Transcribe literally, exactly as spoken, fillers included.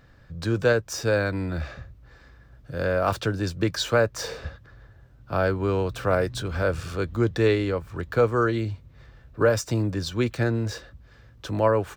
do that, and uh, after this big sweat, I will try to have a good day of recovery, resting this weekend. Tomorrow